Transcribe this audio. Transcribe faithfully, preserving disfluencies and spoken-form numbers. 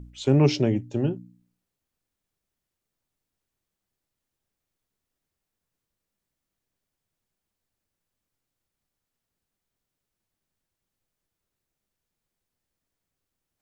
Senin hoşuna gitti mi?